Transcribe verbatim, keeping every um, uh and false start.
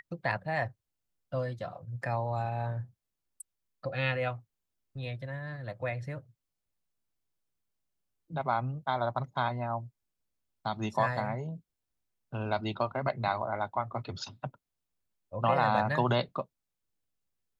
Phức tạp thế. Tôi chọn câu à, câu A đi không? Nghe cho nó lạc quan xíu. Đáp án A là đáp án sai nha ông. Làm gì có Sai. cái ừ, làm gì có cái bệnh nào gọi là lạc quan có kiểm soát. Ủa, nó cái này là bệnh là á. câu đệm câu,